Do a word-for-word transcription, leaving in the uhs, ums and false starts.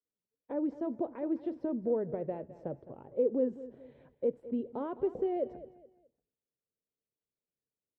I was so bo- I was just so bored by that subplot. It was it's the opposite